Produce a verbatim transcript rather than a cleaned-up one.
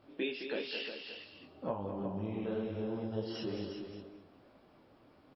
पेशकश।